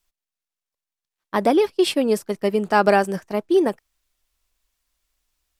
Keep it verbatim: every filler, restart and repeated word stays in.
Одолев еще несколько винтообразных тропинок,